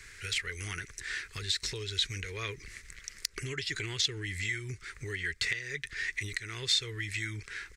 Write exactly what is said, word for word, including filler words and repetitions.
That's where I want it. I'll just close this window out. Notice you can also review where you're tagged, and you can also review